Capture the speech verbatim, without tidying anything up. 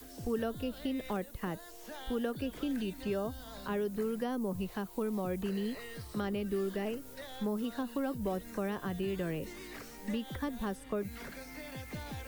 পুলকেশিন অৰ্থাৎ পুলকেশিন দ্বিতীয় আৰু দুৰ্গা মহিষাসুৰ মৰ্দিনী মানে দুৰ্গাই মহিষাসুৰক বধ কৰা আদিৰ দৰে বিখ্যাত ভাস্কৰ্য